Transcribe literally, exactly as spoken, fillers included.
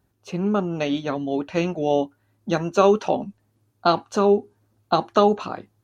請問你有無聽過印洲塘、鴨洲、鴨兜牌